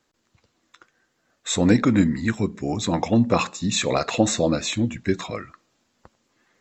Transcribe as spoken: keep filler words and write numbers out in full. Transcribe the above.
Son économie repose en grande partie sur la transformation du pétrole.